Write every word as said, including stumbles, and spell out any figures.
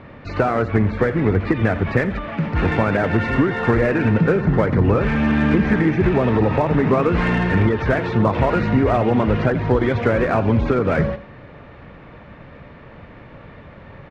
Star has been threatened with a kidnap attempt. We'll find out which group created an earthquake alert, introduce you to one of the Lobotomy Brothers, and hear tracks from the hottest new album on the Take forty Australia album survey.